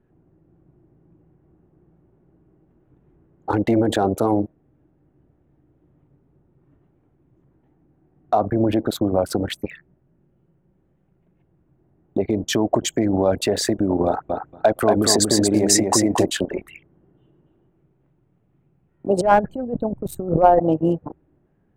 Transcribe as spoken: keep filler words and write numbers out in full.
Aunty, मैं जानता हूं आप भी मुझे कसूरवार समझती हैं, लेकिन जो कुछ भी हुआ, जैसे भी हुआ, आई प्रॉमिस इसमें मेरी ऐसी ऐसी इंटेंशन नहीं थी। मैं जानती हूँ कि तुम कसूरवार नहीं हो,